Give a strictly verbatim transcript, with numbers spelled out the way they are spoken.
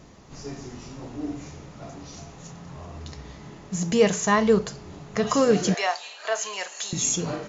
сбер салют какой у тебя размер писи